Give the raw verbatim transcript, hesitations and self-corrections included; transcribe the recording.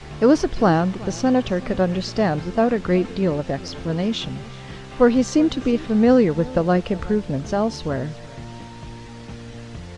It was a plan that the senator could understand without a great deal of explanation, for he seemed to be familiar with the like improvements elsewhere.